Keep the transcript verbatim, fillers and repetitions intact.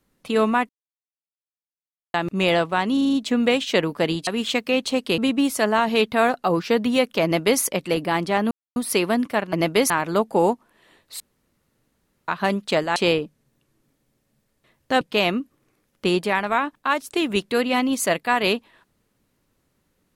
થીઓ માટે મેળવવાની ઝુંબેશ શરૂ કરી આવી શકે છે કે બીબી સલાહ હેઠળ ઔષધીય કેનેબિસ એટલે ગાંજાનું સેવન કરનાર લોકો વાહન ચલાવે છે. તબ કેમ તે જાણવા આજથી વિક્ટોરિયાની સરકારે